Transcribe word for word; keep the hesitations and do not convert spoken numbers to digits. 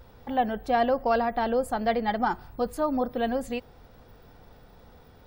నృత్యాలు కోలాటాలు సందడి నడుమ ఉత్సవమూర్తులను శ్రీ